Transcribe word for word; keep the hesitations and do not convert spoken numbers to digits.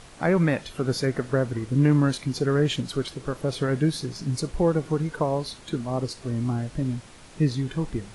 I omit, for the sake of brevity, the numerous considerations which the professor adduces in support of what he calls, too modestly in my opinion, his utopia.